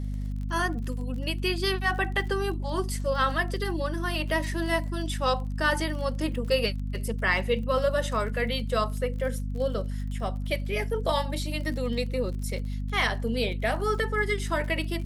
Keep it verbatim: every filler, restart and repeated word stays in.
আহ দুর্নীতির যে ব্যাপারটা তুমি বলছো, আমার যেটা মনে হয় এটা আসলে এখন সব কাজের মধ্যে ঢুকে গেছে, প্রাইভেট বলো বা সরকারি জব সেক্টর বলো, সব ক্ষেত্রে এখন কম বেশি কিন্তু দুর্নীতি হচ্ছে। হ্যাঁ, তুমি এটা বলতে পারো যে সরকারি ক্ষেত্রে